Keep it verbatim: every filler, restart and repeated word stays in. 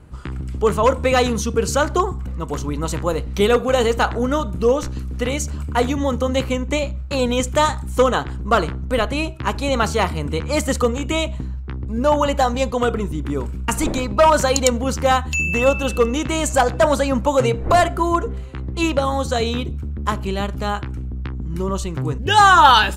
Por favor, pega ahí un super salto. No puedo subir, no se puede. ¿Qué locura es esta? Uno, dos, tres. Hay un montón de gente en esta zona. Vale, espérate, aquí hay demasiada gente. Este escondite no huele tan bien como al principio. Así que vamos a ir en busca de otro escondite. Saltamos ahí un poco de parkour y vamos a ir a que el Arta no nos encuentre. ¡No!